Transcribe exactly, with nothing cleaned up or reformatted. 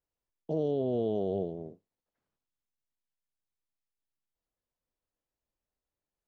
おー。